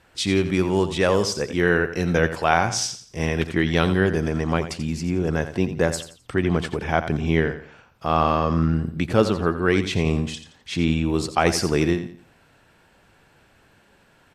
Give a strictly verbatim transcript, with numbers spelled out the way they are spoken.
She would be a little jealous that you're in their class, and if you're younger, then, then they might tease you, and I think that's pretty much what happened here. Um, because of her grade change, she was isolated.